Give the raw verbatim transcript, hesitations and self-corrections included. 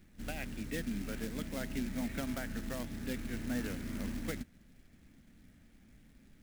back. He didn't, but it looked like he was going to come back across the deck, just made a, a quick